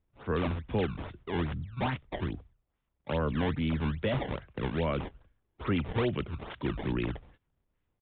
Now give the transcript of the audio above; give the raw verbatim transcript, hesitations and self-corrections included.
for a lot of pubs is back to, or maybe even better than it was pre-COVID, which is good to read.